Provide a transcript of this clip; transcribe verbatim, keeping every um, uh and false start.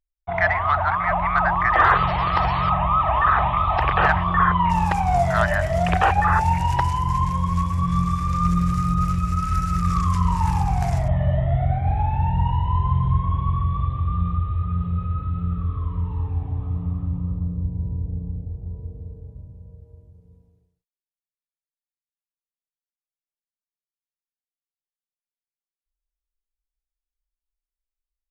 करें और जख्मियों की मदद करें।